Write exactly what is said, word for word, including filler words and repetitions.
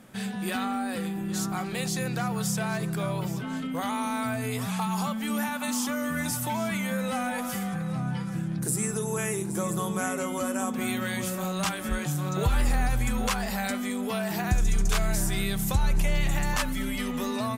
Yikes, I mentioned I was psycho, right? I hope you have insurance for your life, cause either way it goes, no matter what, I'll be rich for life, rich for life. What have you, what have you, what have you done? See, if I can't have you, you belong.